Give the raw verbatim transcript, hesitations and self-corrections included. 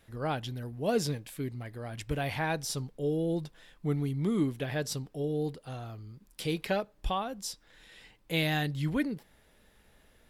garage, and there wasn't food in my garage, but I had some old, when we moved, I had some old um, K-Cup pods, and you wouldn't